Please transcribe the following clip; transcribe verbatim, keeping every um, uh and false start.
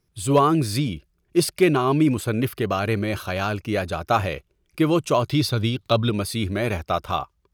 ژوانگزی، اس کے نامی مصنف کے بارے میں خیال کیا جاتا ہے کہ وہ چوتھی صدی قبل مسیح میں رہتا تھا۔